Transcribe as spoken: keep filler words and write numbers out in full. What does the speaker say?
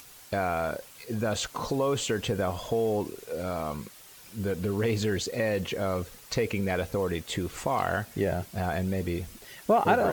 uh, thus closer to the whole, um, the, the razor's edge of taking that authority too far. Yeah. Uh, and maybe... Well, I don't,